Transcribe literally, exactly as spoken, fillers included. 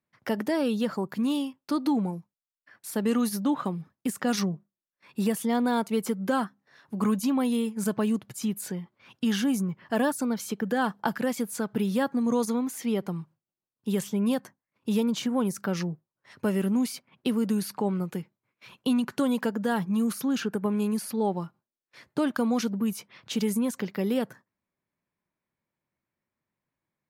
Когда я ехал к ней, то думал: соберусь с духом и скажу. Если она ответит «да», в груди моей запоют птицы, и жизнь раз и навсегда окрасится приятным розовым светом. Если нет, я ничего не скажу, повернусь и выйду из комнаты. И никто никогда не услышит обо мне ни слова. Только, может быть, через несколько лет